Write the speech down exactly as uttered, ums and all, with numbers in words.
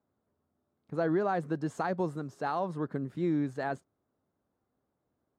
Because I realized the disciples themselves were confused as